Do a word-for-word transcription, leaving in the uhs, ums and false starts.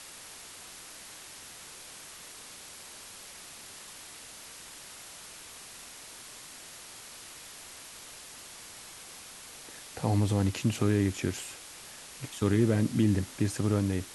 Tamam, o zaman ikinci soruya geçiyoruz. İlk soruyu ben bildim. bir sıfır öndeyim.